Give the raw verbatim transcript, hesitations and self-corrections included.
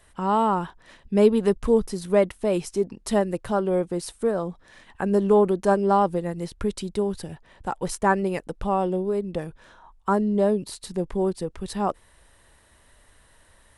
Ah, maybe the porter's red face didn't turn the colour of his frill, and the Lord of Dunlavin and his pretty daughter, that were standing at the parlour window, unknownst to the porter, put out